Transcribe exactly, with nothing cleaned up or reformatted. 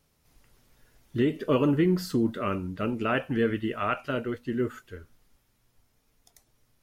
Legt euren Wingsuit an, dann gleiten wir wie die Adler durch die Lüfte.